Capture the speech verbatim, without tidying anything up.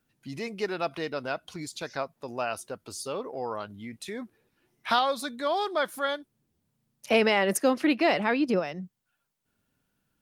If you didn't get an update on that, please check out the last episode or on YouTube. How's it going, my friend? Hey, man, it's going pretty good. How are you doing?